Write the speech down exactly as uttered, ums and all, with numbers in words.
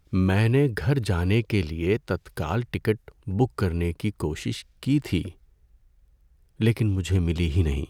میں نے گھر جانے کے لیے تتکال ٹکٹ بک کرنے کی کوشش کی تھی لیکن مجھے ملی ہی نہیں۔